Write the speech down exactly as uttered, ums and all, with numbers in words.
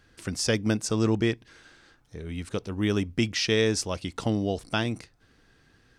different segments a little bit. You've got the really big shares like your Commonwealth Bank.